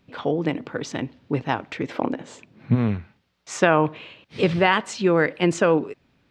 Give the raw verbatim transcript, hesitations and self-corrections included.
hold in a person without truthfulness. Hmm. So if that's your, and so